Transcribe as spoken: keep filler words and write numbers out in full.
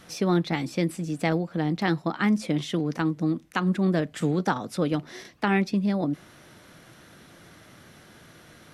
希望展现自己在乌克兰战后安全事务当中当中的主导作用。当然，今天我们